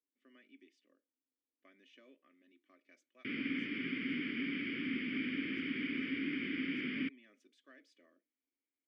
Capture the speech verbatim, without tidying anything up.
from my eBay store. Find the show on many podcast platforms. Supporting me on Subscribestar,